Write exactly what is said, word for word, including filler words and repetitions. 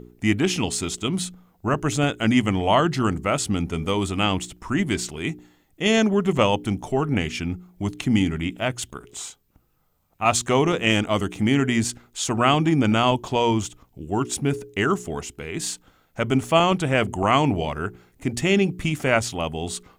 The additional systems represent an even larger investment than those announced previously and were developed in coordination with community experts. Oscoda and other communities surrounding the now closed Wurtsmith Air Force Base have been found to have groundwater containing P FAS levels